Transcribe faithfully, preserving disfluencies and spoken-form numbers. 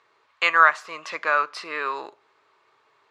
interesting to go to